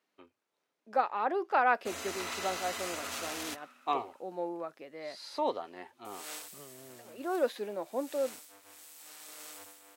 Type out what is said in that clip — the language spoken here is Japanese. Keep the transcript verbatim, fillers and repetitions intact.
があるから結局一番最初のが一番いいなって思うわけで、うん、そうだね、うん、いろいろするの本当